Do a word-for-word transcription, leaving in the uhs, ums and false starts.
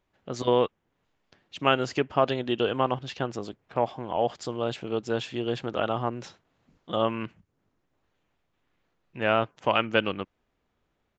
Also, ich meine, es gibt ein paar Dinge, die du immer noch nicht kannst. Also Kochen auch zum Beispiel wird sehr schwierig mit einer Hand. Ähm, ja, vor allem wenn du eine